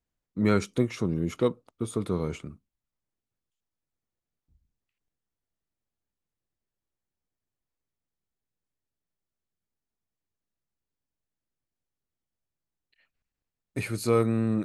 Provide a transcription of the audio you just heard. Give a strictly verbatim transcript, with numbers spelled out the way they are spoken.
Ja, ich denke schon. Ich glaube, das sollte reichen. Ich würde sagen,